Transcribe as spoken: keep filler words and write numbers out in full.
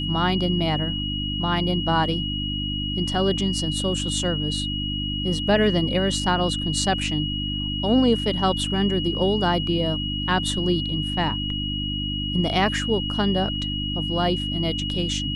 mind and matter, mind and body, intelligence and social service, is better than Aristotle's conception only if it helps render the old idea obsolete in fact, in the actual conduct of life and education.